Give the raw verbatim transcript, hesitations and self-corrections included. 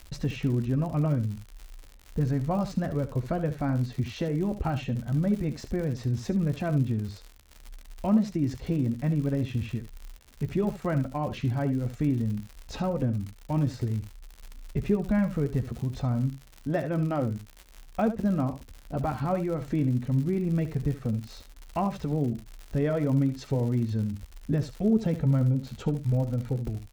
Rest assured, you're not alone. There's a vast network of fellow fans who share your passion and may be experiencing similar challenges. Honesty is key in any relationship. If your friend asks you how you are feeling, tell them honestly. If you're going through a difficult time, let them know. Opening up about how you are feeling can really make a difference. After all, they are your mates for a reason. Let's all take a moment to talk more than football.